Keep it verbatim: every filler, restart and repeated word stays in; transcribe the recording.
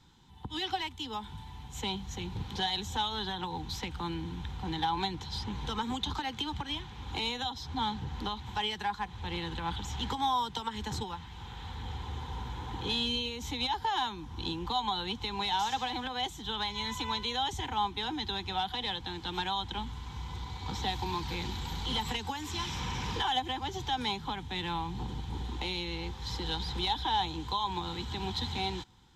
¿Subió el colectivo? Sí, sí. Ya el sábado ya lo usé con, con el aumento, sí. ¿Tomas muchos colectivos por día? Eh, dos, no, dos. ¿Para ir a trabajar? Para ir a trabajar, sí. ¿Y cómo tomas esta suba? Y se viaja incómodo, ¿viste? Muy, ahora, por ejemplo, ves, yo venía en el cincuenta y dos, se rompió, me tuve que bajar y ahora tengo que tomar otro. O sea, como que... ¿Y la frecuencia? No, la frecuencia está mejor, pero... Eh, si yo, se viaja incómodo, ¿viste? Mucha gente.